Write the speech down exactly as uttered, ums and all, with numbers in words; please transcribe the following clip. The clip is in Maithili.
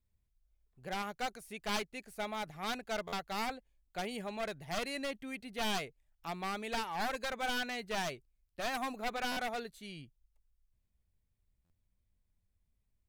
ग्राहकक शिकायतिक समाधान करबा काल कहीँ हमर धैर्य ने टूटि जाय आ मामिला आओर गड़बड़ा ने जाय तेँ हम घबरा रहल छी।